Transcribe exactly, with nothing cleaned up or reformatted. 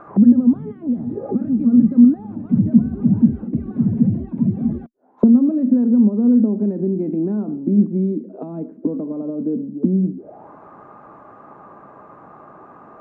so நம்ம லிஸ்ட்டில் இருக்க முதல் டோக்கன் எதுன்னு கேட்டிங்கன்னா பிசிஎக்ஸ் ப்ரோட்டோகால், அதாவது பி